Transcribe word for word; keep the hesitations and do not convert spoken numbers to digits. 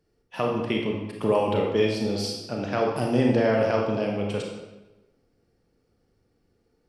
helping people grow their business and help, and in there helping them with just